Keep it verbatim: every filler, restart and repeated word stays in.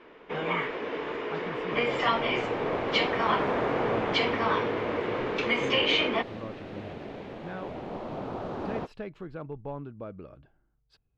This stop is Chang'an. Chang'an. The station. Now, let's take, for example, Bonded by Blood.